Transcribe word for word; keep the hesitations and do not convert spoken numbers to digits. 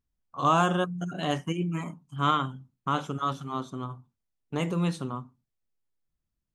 और ऐसे ही मैं, हाँ हाँ, सुनाओ सुनाओ सुनाओ। नहीं, तुम्हें सुनाओ।